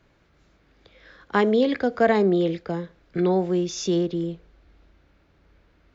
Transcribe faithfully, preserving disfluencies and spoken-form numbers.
амелька карамелька новые серии